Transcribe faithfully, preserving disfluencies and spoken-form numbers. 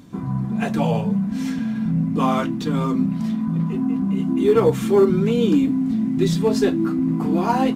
at all. But, um, you know, for me, this was a quite